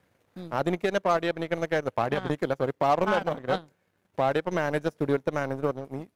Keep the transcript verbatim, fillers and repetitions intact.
ആദ്യം എനിക്ക് തന്നെ പാടി അഭിനയിക്കണം എന്നൊക്കെ ആയിരുന്നു. പാടി അഭിനയിക്കില്ല, സോറി പാടുന്നായിരുന്നു ആഗ്രഹം. പാടിയപ്പോ മാനേജർ, സ്റ്റുഡിയോത്തെ മാനേജർ പറഞ്ഞു, നീ